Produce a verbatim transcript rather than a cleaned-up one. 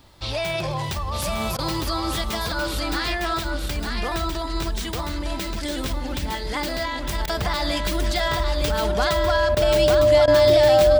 Yeah, yeah. Zoom, zoom, shakalo, see my room. Boom, boom, what you want me to do? La, la, la, Papa Valley, Kuja. Wow, wow, wow, baby, you got my love.